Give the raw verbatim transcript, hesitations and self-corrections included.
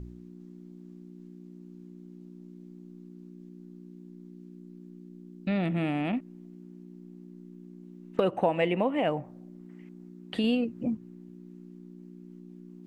Uhum. Foi como ele morreu. Que